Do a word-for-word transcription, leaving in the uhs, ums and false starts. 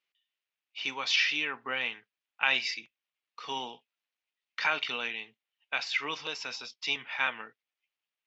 He was sheer-brained, icy, cool, calculating, as ruthless as a steam hammer.